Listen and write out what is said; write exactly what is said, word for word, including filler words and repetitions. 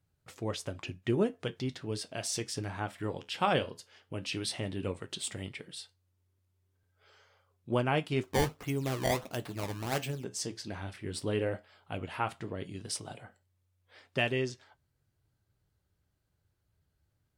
force them to do it, but Dita was a six and a half year old child when she was handed over to strangers. When I gave both to you, my love, I did not imagine that six and a half years later, I would have to write you this letter. That is,